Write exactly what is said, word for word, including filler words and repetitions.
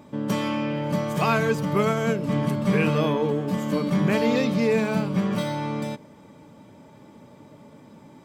Fires burned below for many a year.